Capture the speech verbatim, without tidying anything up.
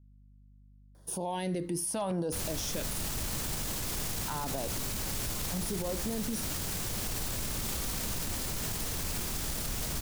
Freunde besonders erschöpft. Arbeit. Und sie wollten ein bisschen